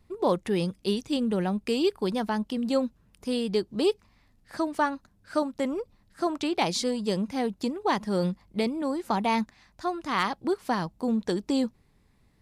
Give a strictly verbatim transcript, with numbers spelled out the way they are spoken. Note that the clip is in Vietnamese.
Bộ truyện Ỷ Thiên Đồ Long Ký của nhà văn Kim Dung thì được biết không văn, không tính, Không Trí đại sư dẫn theo chín hòa thượng đến núi Võ Đan, thông thả bước vào cung Tử Tiêu.